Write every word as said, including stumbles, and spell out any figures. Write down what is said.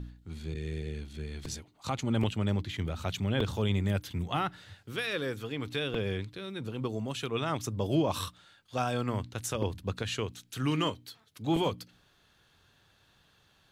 וזהו, אחת שמונה אפס אפס שמונה תשע אחת שמונה לכל ענייני התנועה, ולדברים יותר, דברים ברומו של עולם, קצת ברוח, רעיונות, הצעות, בקשות, תלונות, תגובות.